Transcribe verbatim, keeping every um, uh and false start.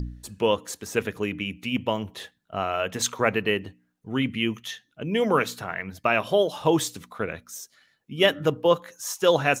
book specifically be debunked, uh, discredited, rebuked uh, numerous times by a whole host of critics. Yet the book still has